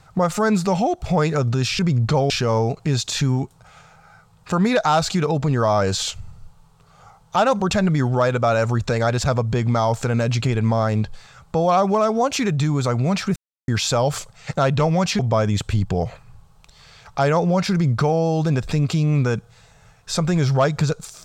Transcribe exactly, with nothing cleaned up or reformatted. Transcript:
My friends, the whole point of this Should Be Gold show is to, for me to ask you to open your eyes. I don't pretend to be right about everything. I just have a big mouth and an educated mind. But what I, what I want you to do is I want you to think for yourself, and I don't want you to buy these people. I don't want you to be gold into thinking that something is right because it